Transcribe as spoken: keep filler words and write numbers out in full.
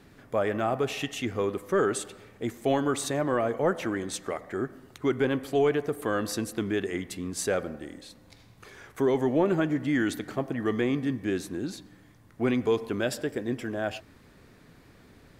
by Inaba Shichiho the First, a former samurai archery instructor who had been employed at the firm since the mid eighteen seventies. For over one hundred years, the company remained in business, winning both domestic and international